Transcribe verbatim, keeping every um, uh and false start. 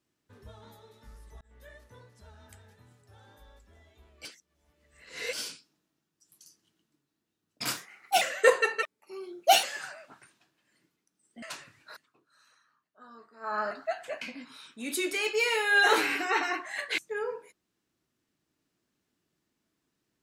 Oh God. YouTube debut!